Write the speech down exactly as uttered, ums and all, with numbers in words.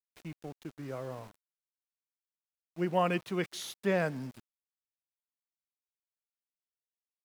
people to be our own. We wanted to extend